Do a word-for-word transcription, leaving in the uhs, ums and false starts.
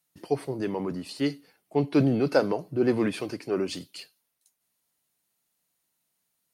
profondément modifié compte tenu notamment de l'évolution technologique.